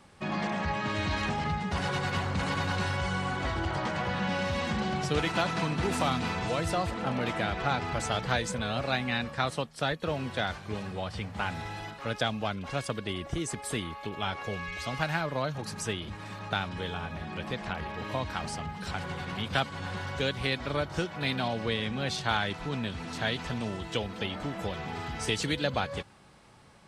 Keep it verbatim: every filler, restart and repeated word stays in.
สวัสดีครับคุณผู้ฟัง Voice of America ภาคภาษาไทยเสนอรายงานข่าวสดสายตรงจากกรุงวอชิงตันประจำวันพฤหัสบดีที่สิบสี่ตุลาคมสองพันห้าร้อยหกสิบสี่ตามเวลาในประเทศไทยหัวข้อข่าวสำคัญอย่างนี้ครับเกิดเหตุระทึกในนอร์เวย์เมื่อชายผู้หนึ่งใช้ธนูโจมตีผู้คนเสียชีวิตและบาดเจ็บ